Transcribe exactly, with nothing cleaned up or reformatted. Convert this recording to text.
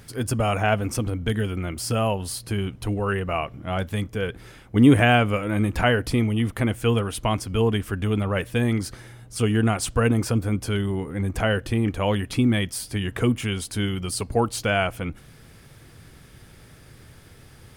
It's about having something bigger than themselves to, to worry about. I think that when you have an entire team, when you kind of feel the responsibility for doing the right things, so you're not spreading something to an entire team, to all your teammates, to your coaches, to the support staff, and